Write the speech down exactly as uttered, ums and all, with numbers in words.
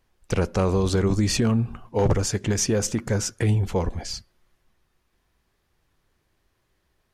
tratados de erudición, obras eclesiásticas e informes.